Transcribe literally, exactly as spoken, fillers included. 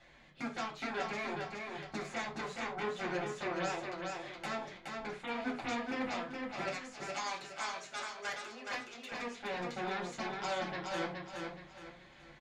You thought you were dead, you felt the so rigid and so right. And before you could live on, this is all, just all, just all, let me, let me, this man to lose some element.